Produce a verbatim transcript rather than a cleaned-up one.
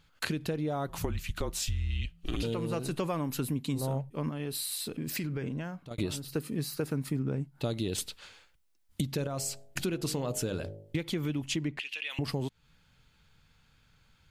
kryteria kwalifikacji... Znaczy tą zacytowaną przez Mickinsa. No. Ona jest Filbey, nie? Tak jest. Stef- Stephen Filbey. Tak jest. I teraz, które to są A C L-e? Jakie według ciebie kryteria muszą